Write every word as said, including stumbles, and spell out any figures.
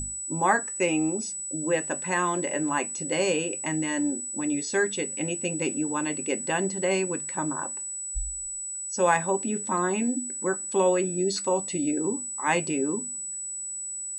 mark things with a pound and like today, and then when you search it, anything that you wanted to get done today would come up. So I hope you find Workflowy useful to you. I do.